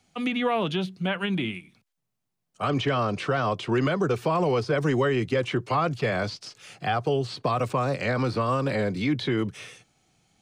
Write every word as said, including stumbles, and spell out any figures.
I'm meteorologist Matt Rindy. I'm John Trout. Remember to follow us everywhere you get your podcasts, Apple, Spotify, Amazon, and YouTube.